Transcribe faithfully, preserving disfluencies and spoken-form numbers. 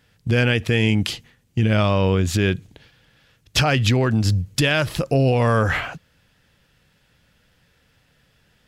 Then I think, you know, is it Ty Jordan's death or